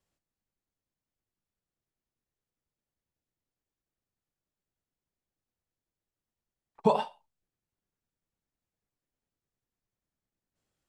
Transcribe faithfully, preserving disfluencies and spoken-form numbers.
Boah.